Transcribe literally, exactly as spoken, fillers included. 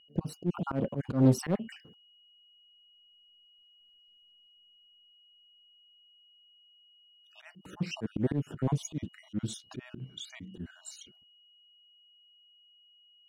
Posten er organisert. Litt forskjellig fra sykehus til sykehus.